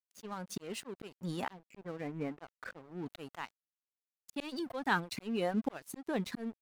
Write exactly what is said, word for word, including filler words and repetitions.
希望结束对离岸居留人员的可恶对待。前英国党成员布尔斯顿称，